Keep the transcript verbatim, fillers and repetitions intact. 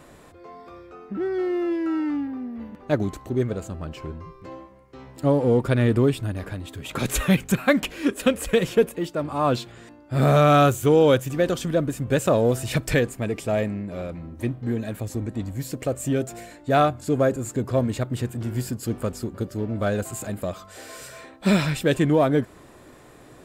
Na gut, probieren wir das nochmal einen schönen. Oh, oh, kann er hier durch? Nein, er kann nicht durch. Gott sei Dank. Sonst wäre ich jetzt echt am Arsch. Ah, so, jetzt sieht die Welt auch schon wieder ein bisschen besser aus. Ich habe da jetzt meine kleinen ähm, Windmühlen einfach so mitten in die Wüste platziert. Ja, so weit ist es gekommen. Ich habe mich jetzt in die Wüste zurückgezogen, weil das ist einfach... Ich werde hier nur ange...